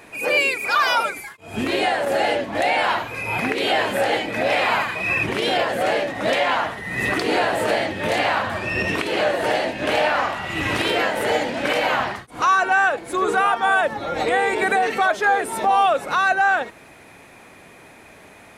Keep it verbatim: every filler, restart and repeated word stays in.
Sieh's aus! Wir sind mehr! Wir sind mehr! Wir sind mehr! Wir sind mehr! Wir sind mehr! Wir sind mehr! Alle zusammen gegen den Faschismus! Alle!